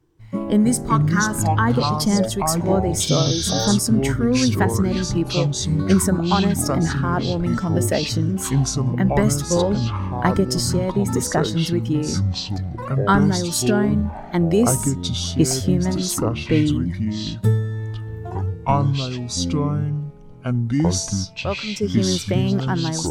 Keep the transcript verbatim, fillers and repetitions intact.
In this podcast, I get the chance to explore these stories from some truly fascinating people in some honest and heartwarming conversations. And best of all, I get to share these discussions with you. I'm Nail Stone, and this is Humans Being. I'm Nail Stone, and this Welcome to Humans Being. I'm Nail